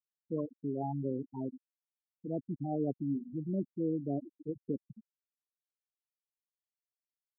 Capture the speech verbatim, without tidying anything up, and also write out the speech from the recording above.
for longer items. So that's just how I recommend. Just make sure that it fits.